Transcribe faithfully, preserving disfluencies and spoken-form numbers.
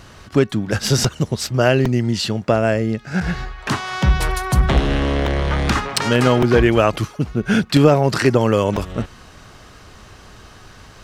Poitou, là ça s'annonce mal une émission pareille. Mais non, vous allez voir, tout, tout va rentrer dans l'ordre.